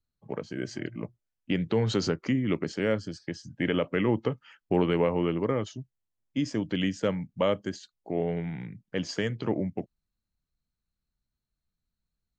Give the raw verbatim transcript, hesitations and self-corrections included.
por así decirlo. Y entonces aquí lo que se hace es que se tira la pelota por debajo del brazo y se utilizan bates con el centro un poco